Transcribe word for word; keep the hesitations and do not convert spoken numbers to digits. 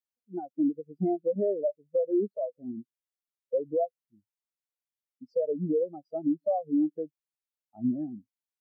not sin because his hands were hairy like his brother Esau's hands. They blessed him. He said, "Are you really my son Esau?" He answered, "I am."